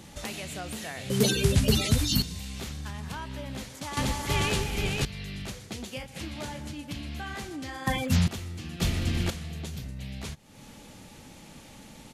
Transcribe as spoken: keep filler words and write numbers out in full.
I guess I'll start. I hop in a taxi and get to Y T V by nine.